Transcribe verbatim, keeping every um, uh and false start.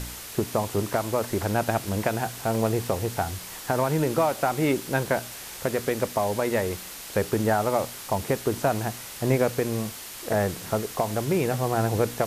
จุดสองศูนย์กรัมก็สี่พันนัดนะครับเหมือนกันนะฮะทั้งวันที่สองที่สามรางวัลที่หนึ่งก็ตามที่นั่นก็ก็จะเป็นกระเป๋าใบใหญ่ใส่ปืนยาวแล้วก็กล่องเคสปืนสั้นนะฮะอันนี้ก็เป็นกล่องดัมมี่นะประมาณนั้นผมก็จ